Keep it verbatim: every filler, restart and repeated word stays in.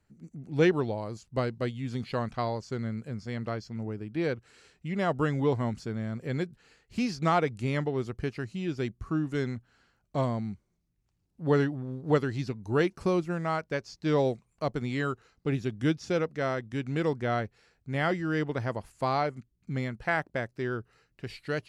labor laws by, by using Sean Tollison and, and Sam Dyson the way they did. You now bring Wilhelmsen in, and it, he's not a gamble as a pitcher. He is a proven, um, whether whether he's a great closer or not, that's still up in the air, but he's a good setup guy, good middle guy. Now you're able to have a five-man pack back there to stretch